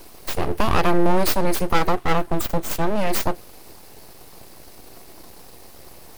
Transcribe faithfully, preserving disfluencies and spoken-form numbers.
era muy solicitado para construcción y esto